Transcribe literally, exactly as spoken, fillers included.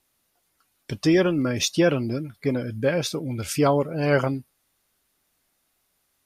Petearen mei stjerrenden kinne it bêste ûnder fjouwer eagen.